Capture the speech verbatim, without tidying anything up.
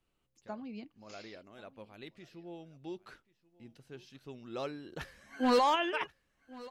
Está claro, muy bien. Molaría, ¿no? El Apocalipsis hubo un bug y entonces hizo un LOL. ¿Un LOL?